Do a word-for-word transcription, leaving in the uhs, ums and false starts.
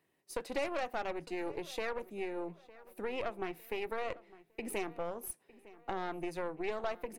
So today what I thought I would do is share with you three of my favorite examples. Um, these are real life examples.